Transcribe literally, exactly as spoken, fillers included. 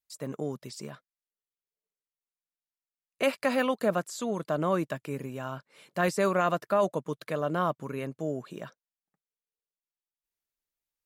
sitten uutisia. Ehkä he lukevat suurta noitakirjaa tai seuraavat kaukoputkella naapurien puuhia.